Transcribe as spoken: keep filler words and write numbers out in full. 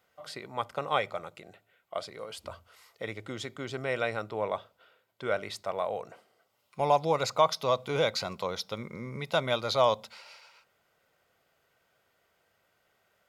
matkan aikanakin asioista. Eli kyllä se, kyllä se meillä ihan tuolla työlistalla on. Me ollaan vuodessa kaksituhattayhdeksäntoista. Mitä mieltä sä oot